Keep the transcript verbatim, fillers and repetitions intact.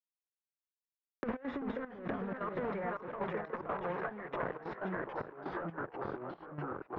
The version started on the filter dance with ultra disc undertones.